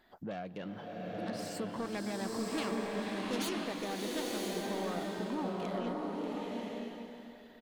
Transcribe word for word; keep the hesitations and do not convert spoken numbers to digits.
vägen. Så kollade jag när jag kom hem. Jag vet att jag hade sett honom på, på Google.